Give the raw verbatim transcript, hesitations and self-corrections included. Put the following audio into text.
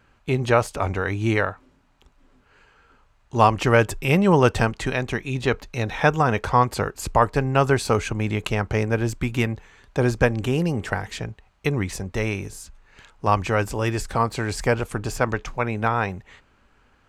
in just under a year. Lam Jared's annual attempt to enter Egypt and headline a concert sparked another social media campaign that has begin that has been gaining traction in recent days. Lam Jared's latest concert is scheduled for December twenty-ninth